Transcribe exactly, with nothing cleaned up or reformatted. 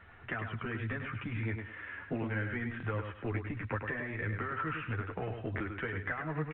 Amerikaanse presidentsverkiezingen ondervindt dat politieke partijen en burgers met het oog op de Tweede Kamerverkiezingen